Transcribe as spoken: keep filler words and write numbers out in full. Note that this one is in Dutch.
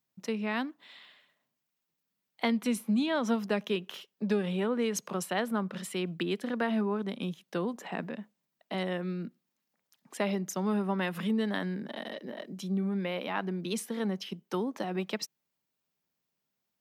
te gaan. En het is niet alsof dat ik door heel deze proces dan per se beter ben geworden in geduld hebben. Um, ik zeg het sommige van mijn vrienden en uh, die noemen mij ja, de meester in het geduld hebben. Ik heb